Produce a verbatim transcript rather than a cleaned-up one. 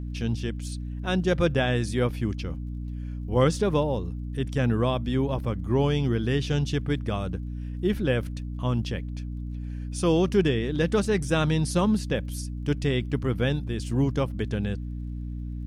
relationships and jeopardize your future. Worst of all, it can rob you of a growing relationship with God if left unchecked. So today, let us examine some steps to take to prevent this root of bitterness.